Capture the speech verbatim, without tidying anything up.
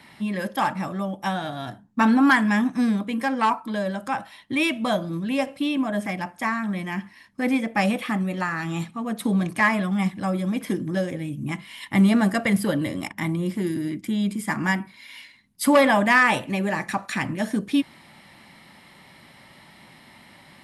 มีหรือจอดแถวลงเอ่อปั๊มน้ำมันมั้งอืมปิงก็ล็อกเลยแล้วก็รีบเบิ่งเรียกพี่มอเตอร์ไซค์รับจ้างเลยนะเพื่อที่จะไปให้ทันเวลาไงเพราะว่าประชุมมันใกล้แล้วไงเรายังไม่ถึงเลยอะไรอย่างเงี้ยอันนี้มันก็เป็นส่วนหนึ่งอ่ะอันนี้คือที่ที่สามารถช่วยเราได้ในเวลาขับขันก็คือพี่